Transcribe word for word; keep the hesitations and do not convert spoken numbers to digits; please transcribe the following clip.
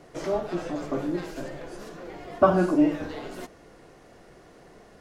Qui sont produites par le groupe.